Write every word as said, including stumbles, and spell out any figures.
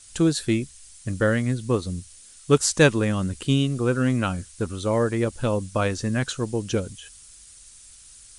to his feet, and baring his bosom, looked steadily on the keen, glittering knife that was already upheld by his inexorable judge.